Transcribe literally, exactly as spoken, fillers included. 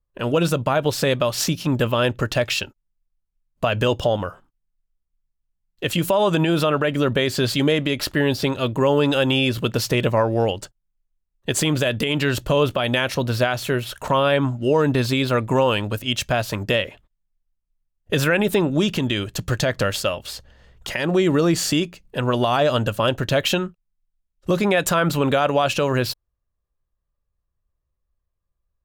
And What Does the Bible Say About Seeking Divine Protection? By Bill Palmer. If you follow the news on a regular basis, you may be experiencing a growing unease with the state of our world. It seems that dangers posed by natural disasters, crime, war, and disease are growing with each passing day. Is there anything we can do to protect ourselves? Can we really seek and rely on divine protection? Looking at times when God watched over his